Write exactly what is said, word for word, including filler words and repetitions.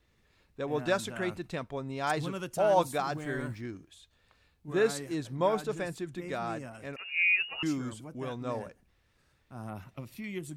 that will and, desecrate uh, the temple in the eyes of, of the all God-fearing Jews. This I, is most God offensive to God, a, and Jews will know meant. it. Uh, a few years ago,